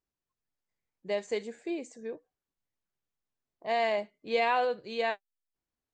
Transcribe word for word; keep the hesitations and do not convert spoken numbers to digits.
Deve ser difícil, viu? É, e é, a- e é